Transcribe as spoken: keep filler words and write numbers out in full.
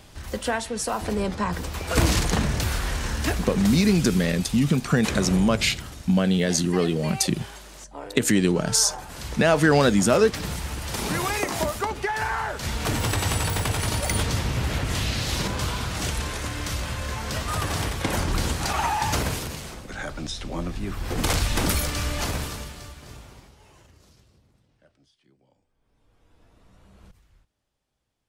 The trash will soften the impact. But meeting demand, you can print as much money as you really want to, if you're the U S. Now, if you're one of these other... What are you waiting for? Go get her! What happens to one of you?